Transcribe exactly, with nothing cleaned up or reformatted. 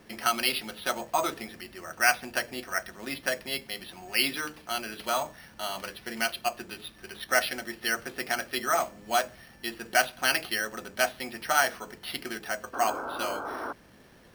in combination with several other things that we do, our Graston technique, our active release technique, maybe some laser on it as well, uh, but it's pretty much up to the, the discretion of your therapist to kind of figure out what is the best plan of care, what are the best things to try for a particular type of problem. So